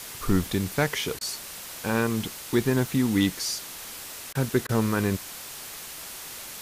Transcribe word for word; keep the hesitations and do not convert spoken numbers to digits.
proved infectious, and within a few weeks had become an